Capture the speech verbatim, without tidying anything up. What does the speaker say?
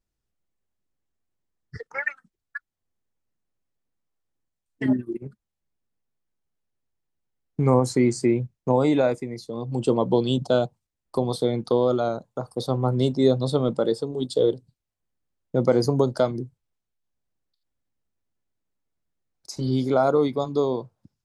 Sí. No, sí, sí. No, y la definición es mucho más bonita, como se ven todas la- las cosas más nítidas, no sé, me parece muy chévere, me parece un buen cambio. Sí, claro, y cuando